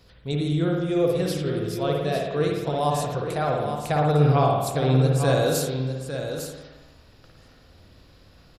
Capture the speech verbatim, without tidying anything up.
Maybe your view of history is like that great philosopher Calvin, Calvin and Hobbes, that says,